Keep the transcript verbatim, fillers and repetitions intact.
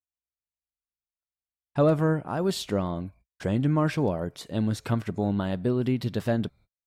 However, I was strong, trained in martial arts, and was comfortable in my ability to defend